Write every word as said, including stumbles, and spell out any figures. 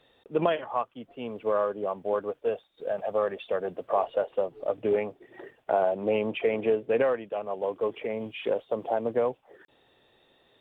The minor hockey teams were already on board with this and have already started the process of, of doing uh, name changes. They'd already done a logo change uh, some time ago.